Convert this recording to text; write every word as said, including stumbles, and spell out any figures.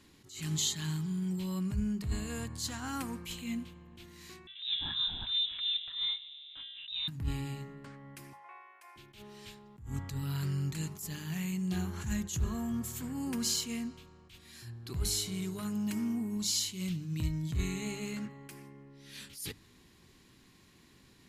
墙上我们的照片，不断的在脑海中浮现，多希望能无限绵延。